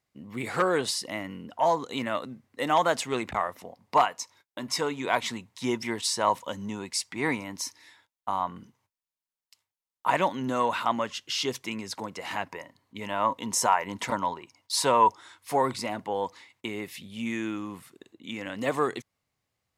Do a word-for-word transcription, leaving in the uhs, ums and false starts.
rehearse and all, you know, and all that's really powerful. But until you actually give yourself a new experience, um, I don't know how much shifting is going to happen, you know, inside, internally. So, for example, if you've, you know, never... If